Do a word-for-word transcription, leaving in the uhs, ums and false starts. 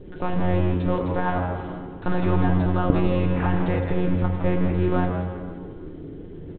Because I know you talked about kind of your mental well-being and it being something that you were